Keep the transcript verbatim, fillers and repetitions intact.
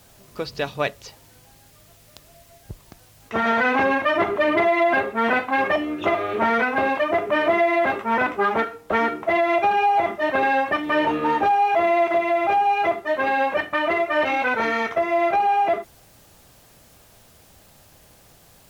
Kosterhoet.